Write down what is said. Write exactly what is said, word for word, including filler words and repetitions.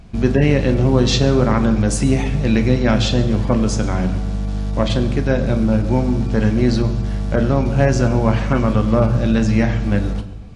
بداية ان هو يشاور عن المسيح اللي جاي عشان يخلص العالم، وعشان كده اما جم تلاميذه قال لهم هذا هو حمل الله الذي يحمل